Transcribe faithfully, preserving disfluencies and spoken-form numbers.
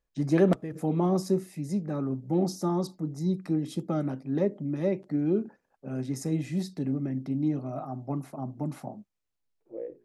je dirais, ma performance physique dans le bon sens pour dire que je ne suis pas un athlète, mais que euh, j'essaye juste de me maintenir en bonne, en bonne forme. Ouais.